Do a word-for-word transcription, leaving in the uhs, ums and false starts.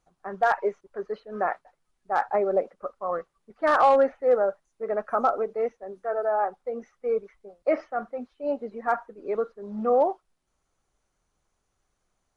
And that is the position that, that I would like to put forward. You can't always say, well, we're going to come up with this and da-da-da, and things stay the same. If something changes, you have to be able to know